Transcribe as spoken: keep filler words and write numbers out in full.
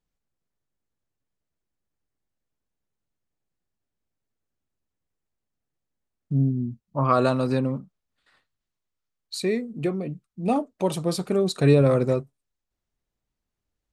Mm, ojalá nos den un... Sí, yo me... No, por supuesto que lo buscaría, la verdad.